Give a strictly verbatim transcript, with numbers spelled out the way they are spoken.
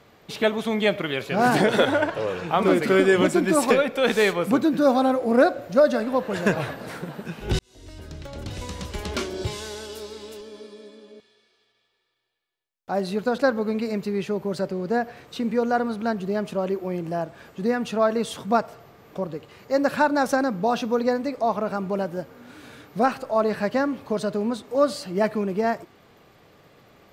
ishkal bo'lsa unga ham turib berishadi. Hammasi to'yday bo'lsin desa. To'y to'yday bo'lsin. Butun to'yxonani urib, joy-joyiga qo'yib qo'yishadi. Aziz yurtdoshlar, bugungi M T V Show ko'rsatuvida chempionlarimiz bilan juda ham chiroyli o'yinlar, juda ham chiroyli suhbat qurdik. Endi har narsani boshi bo'lganidek oxiri ham bo'ladi. Vaqt oliy hakam, ko'rsatuvimiz o'z yakuniga